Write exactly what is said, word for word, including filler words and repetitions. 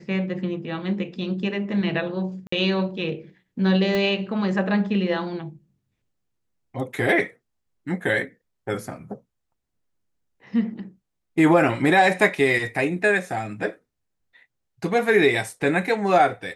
que definitivamente, ¿quién quiere tener algo feo que no le dé como esa tranquilidad a uno? Ok, ok, interesante. Y bueno, mira esta que está interesante. ¿Tú preferirías tener que mudarte